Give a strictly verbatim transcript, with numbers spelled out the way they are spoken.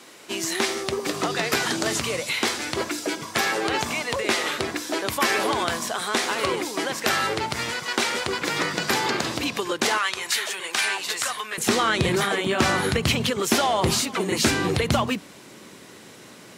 Okay, let's get it. Let's get it then. The funky horns, uh-huh, I hear you. Let's go. People are dying, children in cages. The government's lying, lying, y'all. They can't kill us all. They shooting, they shooting. They thought we